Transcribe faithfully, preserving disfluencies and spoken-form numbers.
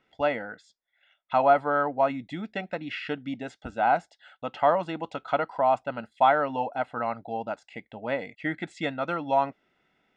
players. However, while you do think that he should be dispossessed, Lautaro is able to cut across them and fire a low effort on goal that's kicked away. Here you can see another long